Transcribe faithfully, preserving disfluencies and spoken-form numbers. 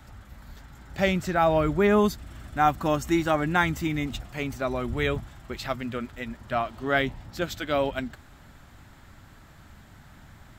Painted alloy wheels. Now of course these are a nineteen inch painted alloy wheel which have been done in dark grey just to go and